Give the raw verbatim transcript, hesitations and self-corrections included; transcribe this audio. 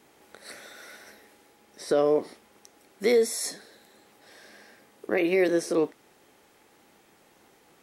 So this right here, this little